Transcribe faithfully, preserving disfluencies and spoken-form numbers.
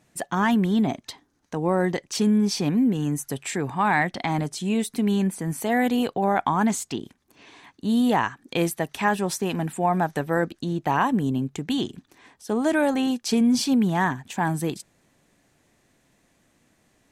I mean it. The word 진심 means the true heart, and it's used to mean sincerity or honesty. 이야 is the casual statement form of the verb 이다, meaning to be. So literally, 진심이야 translates